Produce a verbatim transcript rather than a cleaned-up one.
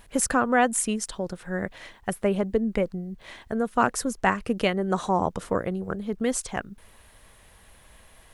His comrades seized hold of her, as they had been bidden, and the fox was back again in the hall before anyone had missed him.